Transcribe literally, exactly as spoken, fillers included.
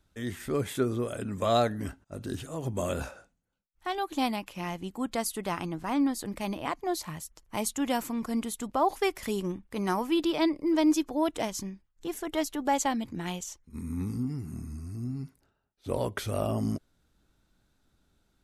Ich fürchte, so einen Wagen hatte ich auch mal. Hallo, kleiner Kerl, wie gut, dass du da eine Walnuss und keine Erdnuss hast. Weißt du, davon könntest du Bauchweh kriegen. Genau wie die Enten, wenn sie Brot essen. Die fütterst du besser mit Mais. Mm, sorgsam